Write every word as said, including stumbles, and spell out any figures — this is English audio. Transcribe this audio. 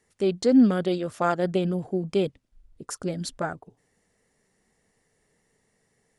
"They didn't murder your father, they know who did," exclaims Spargo.